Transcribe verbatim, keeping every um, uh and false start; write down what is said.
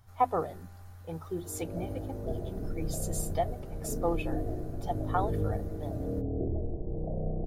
Heparin include significantly increased systemic exposure to palifermin.